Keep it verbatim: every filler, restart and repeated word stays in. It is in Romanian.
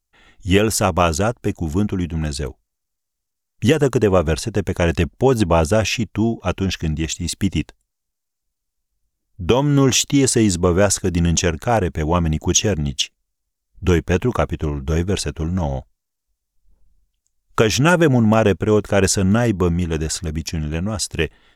El s-a bazat pe cuvântul lui Dumnezeu. Iată câteva versete pe care te poți baza și tu atunci când ești ispitit. Domnul știe să izbăvească din încercare pe oamenii cucernici. doi Petru, capitolul doi, versetul nouă. Căci n-avem un mare preot care să n-aibă milă de slăbiciunile noastre,